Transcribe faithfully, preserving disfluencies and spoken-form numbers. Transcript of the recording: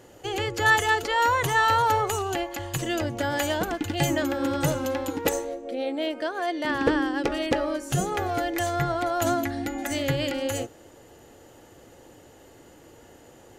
जरा जरा हुए हृदय क्षीण केणे गला बेणु सोन रे।